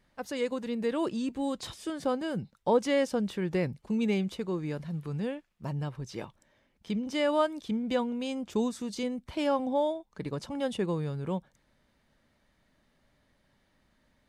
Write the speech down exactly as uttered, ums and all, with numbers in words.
앞서 예고드린 대로 이 부 첫 순서는 어제 선출된 국민의힘 최고위원 한 분을 만나보지요. 김재원, 김병민, 조수진, 태영호 그리고 청년 최고위원으로